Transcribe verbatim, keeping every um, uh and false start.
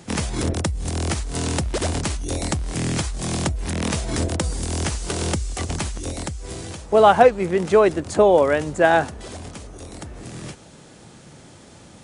Well, I hope you've enjoyed the tour, and uh,